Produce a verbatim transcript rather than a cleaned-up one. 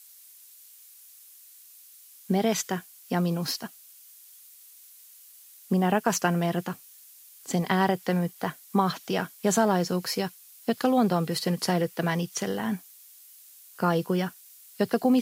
Merestä ja minusta. Minä rakastan merta, sen äärettömyyttä, mahtia ja salaisuuksia, jotka luonto on pystynyt säilyttämään itsellään. Kaikuja, jotka